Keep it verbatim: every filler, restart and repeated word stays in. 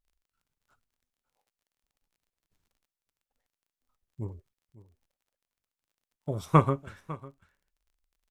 うん。お